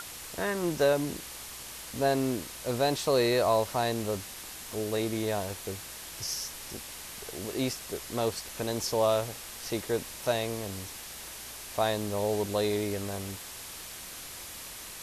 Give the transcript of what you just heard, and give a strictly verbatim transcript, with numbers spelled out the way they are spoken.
And um, then eventually I'll find the, the lady on the, the, the eastmost peninsula secret thing and find the old lady, and then